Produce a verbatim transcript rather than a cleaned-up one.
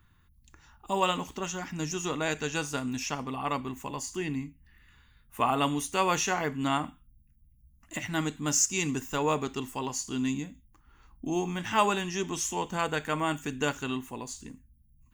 أولا أخت رشا، إحنا جزء لا يتجزأ من الشعب العربي الفلسطيني، فعلى مستوى شعبنا إحنا متمسكين بالثوابت الفلسطينية ومنحاول نجيب الصوت هذا كمان في الداخل الفلسطيني.